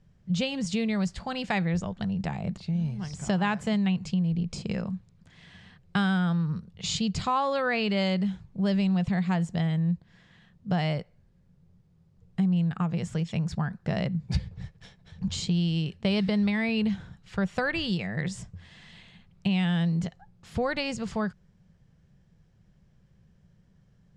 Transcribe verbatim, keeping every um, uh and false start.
James Junior was twenty-five years old when he died. Jeez. Oh my God. So that's in nineteen eighty-two. Um, she tolerated living with her husband, but I mean, obviously things weren't good. She, they had been married for thirty years, and four days before